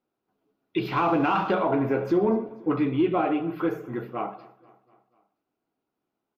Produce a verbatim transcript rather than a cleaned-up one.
Ich habe nach der Organisation und den jeweiligen Fristen gefragt.